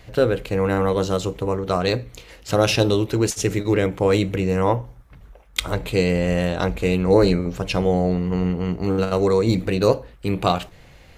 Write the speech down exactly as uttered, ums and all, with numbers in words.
perché non è una cosa da sottovalutare. Stanno nascendo tutte queste figure un po' ibride, no? Anche, anche noi facciamo un, un- un lavoro ibrido in parte.